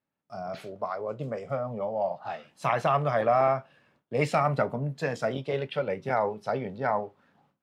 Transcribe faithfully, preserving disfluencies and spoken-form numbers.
誒腐敗喎，啲味香咗喎。係曬衫都係啦，你啲衫就咁即係洗衣機拎出嚟之後洗完之後。